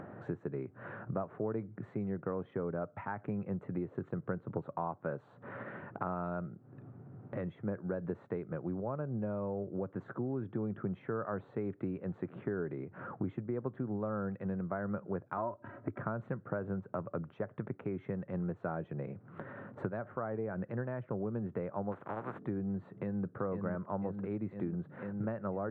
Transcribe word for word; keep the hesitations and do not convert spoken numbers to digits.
toxicity. About forty senior girls showed up, packing into the assistant principal's office. Um, and Schmidt read the statement. We want to know what the school is doing to ensure our safety and security. We should be able to learn in an environment without the constant presence of objectification and misogyny. So that Friday on International Women's Day, almost all the students in the program, in, almost in, eighty in, students, in, met in a large